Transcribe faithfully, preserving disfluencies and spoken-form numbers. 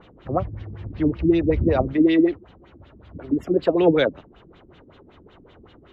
है ना, क्योंकि ये देखिए अभी बीच में चालू हो गया था।